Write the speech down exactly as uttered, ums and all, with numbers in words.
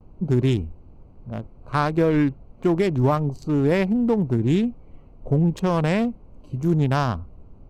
들이, 그러니까 가결 쪽의 뉘앙스의 행동들이 공천의 기준이나